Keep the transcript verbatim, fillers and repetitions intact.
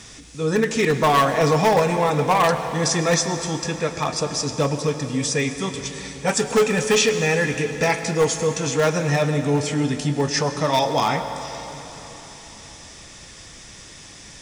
The indicator bar as a whole, anywhere on the bar, you're going to see a nice little tooltip that pops up. It says double click to view save filters. That's a quick and efficient manner to get back to those filters rather than having to go through the keyboard shortcut Alt Y.